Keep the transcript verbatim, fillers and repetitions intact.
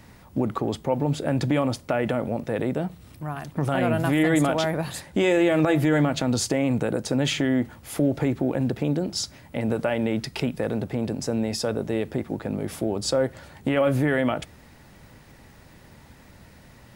would cause problems. And to be honest, they don't want that either. Right. They got enough very things much, to worry about. Yeah, yeah, and they very much understand that it's an issue for people independence and that they need to keep that independence in there so that their people can move forward. So, yeah, I very much